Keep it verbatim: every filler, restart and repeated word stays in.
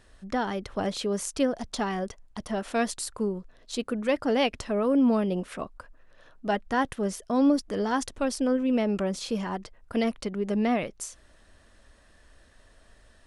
died while she was still a child at her first school. She could recollect her own mourning frock, but that was almost the last personal remembrance she had connected with the Merritts.